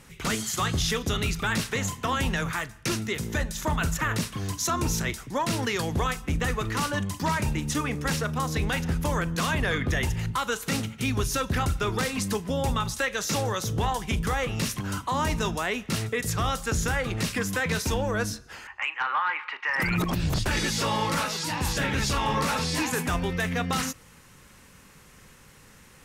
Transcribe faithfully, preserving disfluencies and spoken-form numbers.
Plates like shields on his back, this dino had good defence from attack. Some say, wrongly or rightly, they were coloured brightly to impress a passing mate for a dino date. Others think he was soak up the rays to warm up Stegosaurus while he grazed. Either way, it's hard to say, cause Stegosaurus ain't alive today. Stegosaurus, Stegosaurus, he's a double-decker bus.